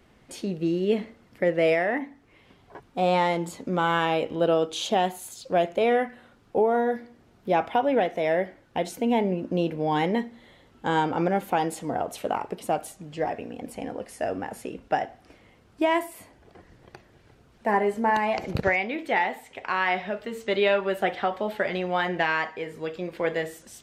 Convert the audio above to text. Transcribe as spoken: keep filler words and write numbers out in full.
T V for there, and my little chest right there, or yeah, probably right there. I just think I need one. Um, I'm gonna find somewhere else for that because that's driving me insane. It looks so messy, but yes, that is my brand new desk. I hope this video was like helpful for anyone that is looking for this